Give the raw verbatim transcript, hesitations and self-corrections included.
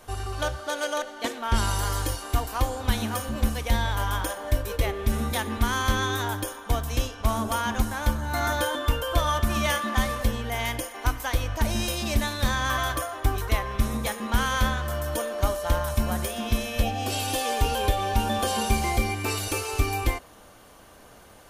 ลดลดลดยันมาเขาเขาไม่เฮากะยาอีแก่นยันมาบ่ติบ่ว่าดอกนะขอเพียงได้แลนขับใส่ไทยนาอีแก่นยันมาคนเขาสาว่าดี